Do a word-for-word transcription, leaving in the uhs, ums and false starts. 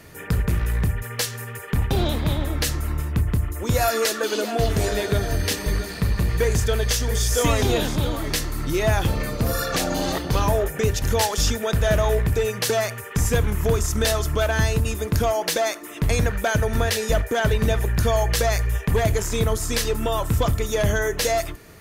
We out here living a movie, nigga, based on a true story. Yeah. My old bitch called, she want that old thing back. Seven voicemails, but I ain't even called back. Ain't about no money, I probably never called back. Ragazino senior motherfucker, you heard that?